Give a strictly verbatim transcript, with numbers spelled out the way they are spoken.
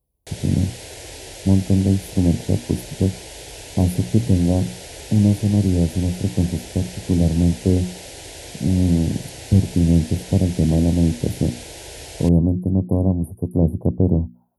tiene un montón de instrumentos acústicos, hace que tenga unas sonoridades y unas frecuencias particularmente mmm, pertinentes para el tema de la meditación. Obviamente no toda la música clásica, pero